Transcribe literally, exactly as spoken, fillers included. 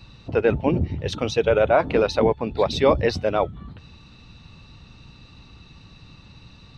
del punt, es considerarà que la seva puntuació és de nou.